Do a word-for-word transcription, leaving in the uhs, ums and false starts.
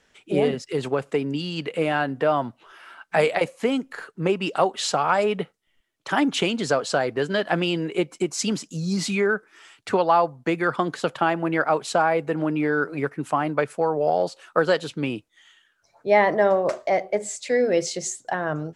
Yeah. is is what they need. And um, I, I think maybe outside, time changes outside, doesn't it? I mean, it it seems easier to allow bigger hunks of time when you're outside than when you're you're confined by four walls, or is that just me? Yeah, no, it, it's true. It's just um,